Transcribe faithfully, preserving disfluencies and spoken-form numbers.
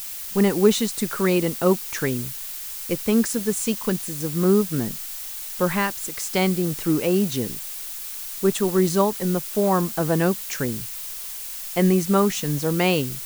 When it wishes to create an oak tree, it thinks of the sequences of movement, perhaps extending through ages, which will result in the form of an oak tree. And these motions are made